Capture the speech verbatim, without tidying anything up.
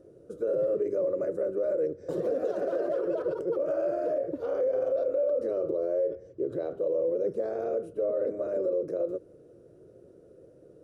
Still be going to my friend's wedding. Wait, I got a new complaint. You crapped all over the couch during my little cousin.